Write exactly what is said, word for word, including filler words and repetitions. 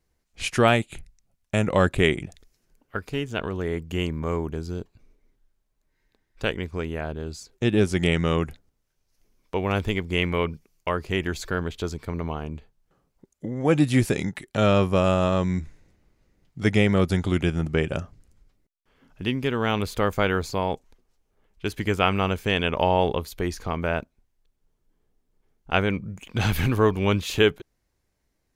Strike, and Arcade. Arcade's not really a game mode, is it? Technically, yeah, it is. It is a game mode. But when I think of game mode, Arcade or Skirmish doesn't come to mind. What did you think of um, the game modes included in the beta? I didn't get around to Starfighter Assault just because I'm not a fan at all of space combat. I haven't, I haven't rode one ship